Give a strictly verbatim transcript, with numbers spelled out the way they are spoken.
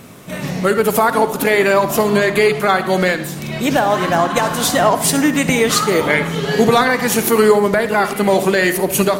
Maar u bent al vaker opgetreden op zo'n uh, gay pride moment? Jawel, jawel. Ja, het is uh, absoluut de eerste keer. Nee. Hoe belangrijk is het voor u om een bijdrage te mogen leveren op zo'n dag?